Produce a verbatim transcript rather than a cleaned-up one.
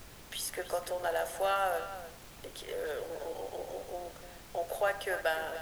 puisque quand on a la foi, euh, et on, on, on, on croit que ben,